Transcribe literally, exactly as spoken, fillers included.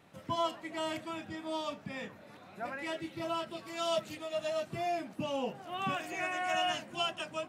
Bottica del Colore Piemonte, che ha dichiarato che oggi non aveva tempo per venire a vedere la squadra.